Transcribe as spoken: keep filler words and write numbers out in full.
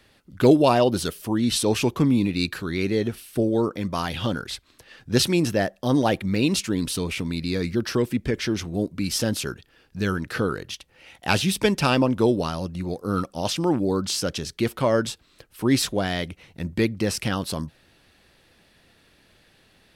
Go Wild is a free social community created for and by hunters. This means that unlike mainstream social media, your trophy pictures won't be censored. They're encouraged. As you spend time on Go Wild, you will earn awesome rewards such as gift cards, free swag, and big discounts on